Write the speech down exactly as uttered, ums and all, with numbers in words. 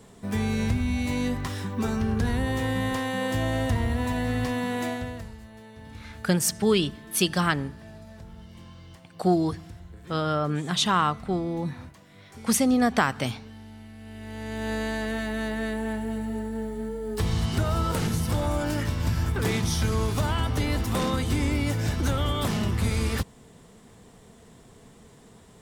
Când spui țigan cu așa, cu, cu seninătate,